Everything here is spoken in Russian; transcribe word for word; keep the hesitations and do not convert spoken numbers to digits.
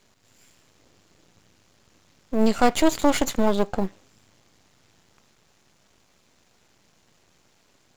Не хочу слушать музыку.